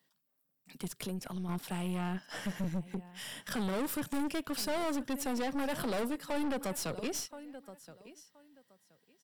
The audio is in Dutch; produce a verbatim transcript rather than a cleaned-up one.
Dit klinkt allemaal vrij uh, gelovig, denk ik, of zo, als ik dit zou zeggen. Maar daar geloof ik gewoon dat dat zo is.